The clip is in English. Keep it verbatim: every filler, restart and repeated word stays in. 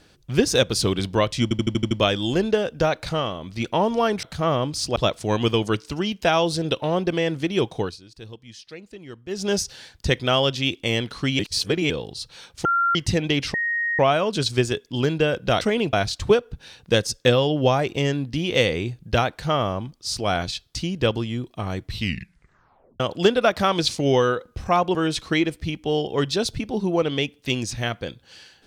This episode is brought to you by lynda dot com, the online com platform with over three thousand on-demand video courses to help you strengthen your business, technology, and create videos. For a ten-day trial, just visit lynda dot com training slash twip. That's L Y N D A dot com slash T W I P. Now, lynda dot com is for problemers, creative people, or just people who want to make things happen.